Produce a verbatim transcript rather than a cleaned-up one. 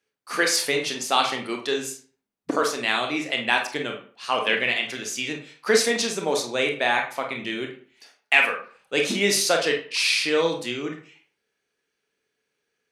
Chris Finch and Sachin Gupta's personalities, and that's gonna how they're gonna enter the season. Chris Finch is the most laid back fucking dude ever. Like, he is such a chill dude.